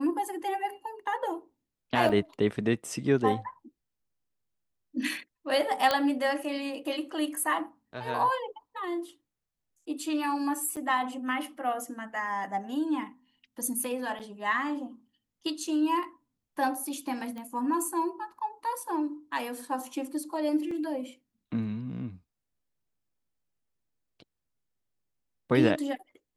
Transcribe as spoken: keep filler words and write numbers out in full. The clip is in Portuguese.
Uma coisa que tem a ver com computador. Aí Ah, eu, daí, daí foi daí que te seguiu daí. pois é, ela me deu aquele, aquele clique, sabe? Aí eu, Aham. olha, é verdade. E tinha uma cidade mais próxima da, da minha, tipo assim, seis horas de viagem, que tinha tanto sistemas de informação quanto computação. Aí eu só tive que escolher entre os dois. Hum. Pois E é. tu já.